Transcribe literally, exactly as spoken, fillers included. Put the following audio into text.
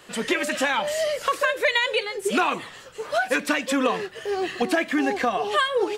So give us a towel. I'll phone for an ambulance. No! What? It'll take too long. We'll take her in the car. No!